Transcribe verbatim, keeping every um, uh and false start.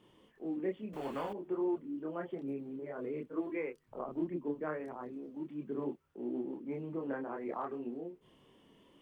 ဟိုလက်ရှိပေါ့နော်သူတို့ဒီလုပ်ငန်းရှင်တွေနေရလေသူတို့ရဲ့အခုဒီကုန်ကြတဲ့ဟာကြီးအခုဒီသူတို့ဟိုရင်းနှီးမြှုပ်နှံတာတွေအားလုံးကို